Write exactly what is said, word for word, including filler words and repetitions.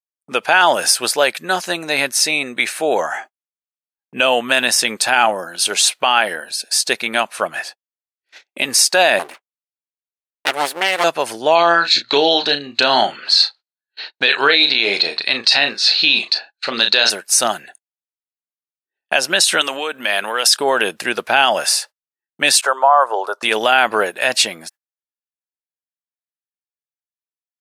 The palace was like nothing they had seen before. No menacing towers or spires sticking up from it. Instead, it was made up of large golden domes that radiated intense heat from the desert sun. As Mister and the Woodman were escorted through the palace, Mister marveled at the elaborate etchings